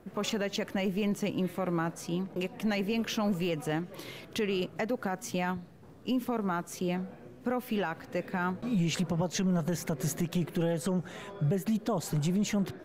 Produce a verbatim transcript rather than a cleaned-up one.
posiadać jak najwięcej informacji, jak największą wiedzę, czyli edukacja, informacje, profilaktyka. Jeśli popatrzymy na te statystyki, które są bezlitosne, dziewięćdziesiąt